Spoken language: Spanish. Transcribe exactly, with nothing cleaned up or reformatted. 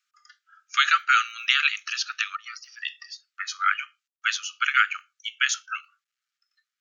Fue campeón mundial en tres categorías diferentes: peso gallo, peso supergallo y peso pluma.